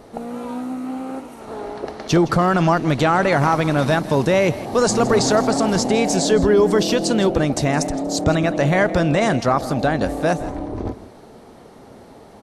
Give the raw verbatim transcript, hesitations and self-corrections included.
Joe Kern and Martin McGarty are having an eventful day. With a slippery surface on the stage, the Subaru overshoots in the opening test, spinning at the hairpin, then drops them down to fifth.